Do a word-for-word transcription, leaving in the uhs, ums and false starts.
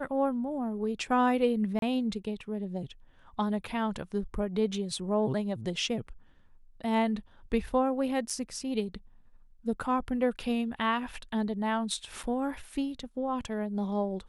or more we tried in vain to get rid of it, on account of the prodigious rolling of the ship, and, before we had succeeded, the carpenter came aft and announced four feet of water in the hold.